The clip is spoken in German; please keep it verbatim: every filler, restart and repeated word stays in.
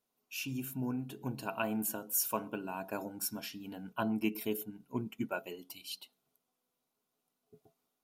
Schiefmund unter Einsatz von Belagerungsmaschinen angegriffen und überwältigt.